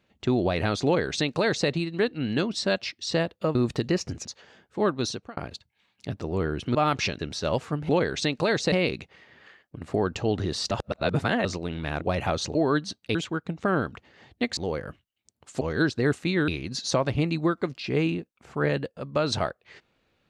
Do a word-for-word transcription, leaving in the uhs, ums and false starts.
To a White House lawyer, Saint Clair said he'd written no such set of move to distance. Ford was surprised at the lawyer's move option himself from lawyer. Saint Clair said Hague. When Ford told his stuff about the puzzling mad White House lords, airs were confirmed. Nixon's lawyer. Lawyers, their fear aides, saw the handiwork of J. Fred Buzzhart.